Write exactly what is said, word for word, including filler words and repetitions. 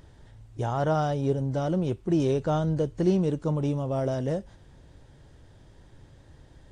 யாரா இருந்தாலும் எப்படி ஏகாந்தத்திலையும் இருக்க முடியும் அவளால?